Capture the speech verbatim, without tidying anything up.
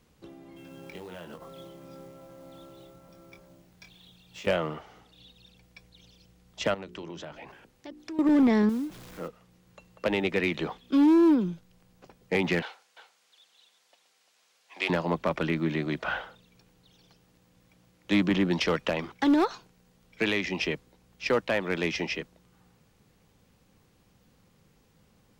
Yung ano? Siyang... Siyang nagturo sa akin. Nagturo ng? Uh, paninigarilyo. Mm. Angel, hindi na ako magpapaligoy-ligoy pa. Do you believe in short time? Ano? Relationship. Short time relationship.